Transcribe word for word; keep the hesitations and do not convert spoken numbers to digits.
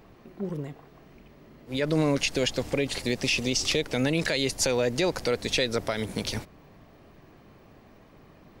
урны. Я думаю, учитывая, что в правительстве две тысячи двести человек, то наверняка есть целый отдел, который отвечает за памятники.